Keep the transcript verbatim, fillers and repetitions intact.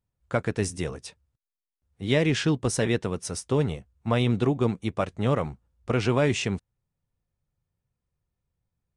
Как это сделать? Я решил посоветоваться с Тони, моим другом и партнером, проживающим